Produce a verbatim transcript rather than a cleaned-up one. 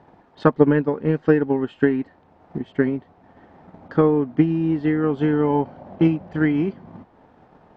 supplemental inflatable restraint restraint code B zero zero eight three